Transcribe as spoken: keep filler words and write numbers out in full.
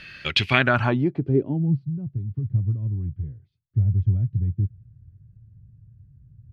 To find out how you could pay almost nothing for covered auto repairs. Drivers who activate this